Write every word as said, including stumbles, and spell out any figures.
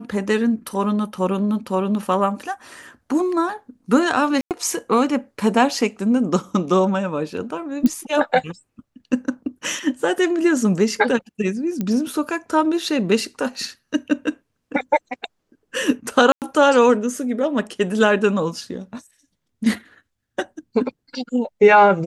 pederin torunu, torununun torunu falan filan. Bunlar böyle abi hepsi öyle peder şeklinde doğ- doğmaya başladılar. Böyle bir siyah beyaz. Zaten biliyorsun Beşiktaş'tayız biz. Bizim sokak tam bir şey Beşiktaş. Taraftar ordusu gibi ama kedilerden oluşuyor. Ya